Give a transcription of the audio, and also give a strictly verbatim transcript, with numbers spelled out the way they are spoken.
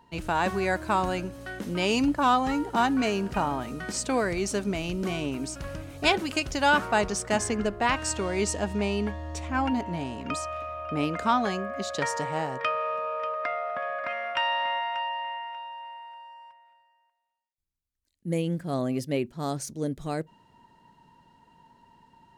We are calling Name Calling on Maine Calling, Stories of Maine Names. And we kicked it off by discussing the backstories of Maine town names. Maine Calling is just ahead. Maine Calling is made possible in part